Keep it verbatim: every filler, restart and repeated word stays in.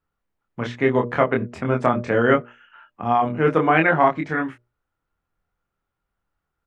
Mushkegowuk Cup in Timmins, Ontario. Um, it was a minor hockey tournament